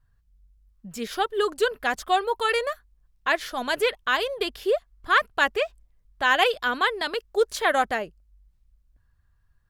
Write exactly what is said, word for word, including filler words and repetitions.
যেসব লোকজন কাজকর্ম করে না আর সমাজের আইন দেখিয়ে ফাঁদ পাতে তারাই আমার নামে কুৎসা রটায়।